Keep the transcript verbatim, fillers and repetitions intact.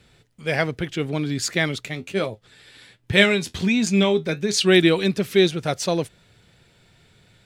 They have a picture of one of these scanners can kill. Parents, please note that this radio interferes with Hatzalah.